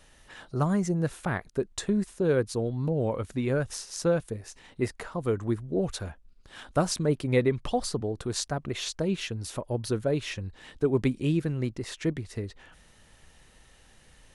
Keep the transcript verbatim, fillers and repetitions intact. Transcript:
lies in the fact that two-thirds or more of the Earth's surface is covered with water, thus making it impossible to establish stations for observation that would be evenly distributed.